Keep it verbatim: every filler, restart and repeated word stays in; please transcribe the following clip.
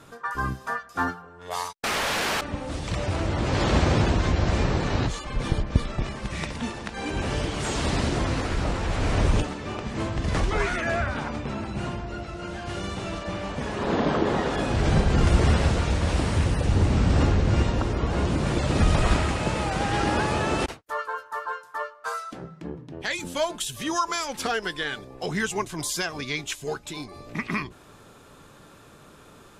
Hey folks, viewer mail time again. Oh, here's one from Sally, age fourteen.